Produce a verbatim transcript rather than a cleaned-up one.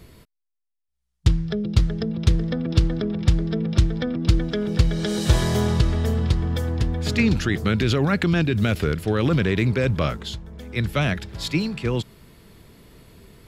Steam treatment is a recommended method for eliminating bed bugs. In fact, steam kills